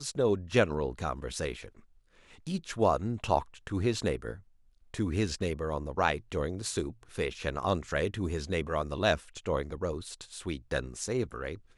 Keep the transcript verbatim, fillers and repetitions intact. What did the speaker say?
no general conversation. Each one talked to his neighbor, to his neighbor on the right during the soup, fish, and entree, to his neighbor on the left during the roast, sweet and savory,